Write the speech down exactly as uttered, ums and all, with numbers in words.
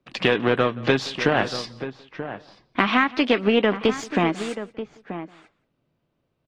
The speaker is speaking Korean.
To get rid of this dress. I have to get rid of this dress.